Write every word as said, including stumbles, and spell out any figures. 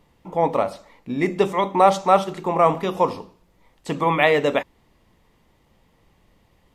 كونطرات اللي دفعوا اثناش اثناش قلت لكم راهم كيخرجوا. تبعوا معايا دابا